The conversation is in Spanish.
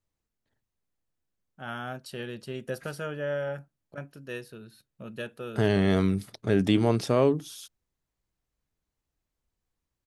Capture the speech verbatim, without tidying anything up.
Ah, chévere, chévere. ¿Y te has pasado ya cuántos de esos? ¿O ya todos? Em, el Demon Souls,